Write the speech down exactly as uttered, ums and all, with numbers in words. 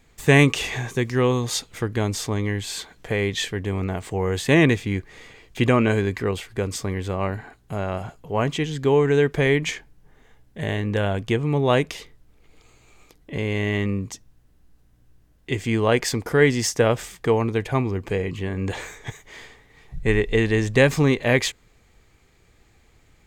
thank the Girls for Gunslingers page for doing that for us. And if you if you don't know who the Girls for Gunslingers are, uh, why don't you just go over to their page and uh, give them a like. And if you like some crazy stuff, go onto their Tumblr page. And it it is definitely extra.